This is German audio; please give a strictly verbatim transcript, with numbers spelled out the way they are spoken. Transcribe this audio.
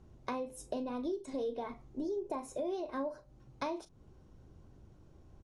Als Energieträger dient das Öl auch als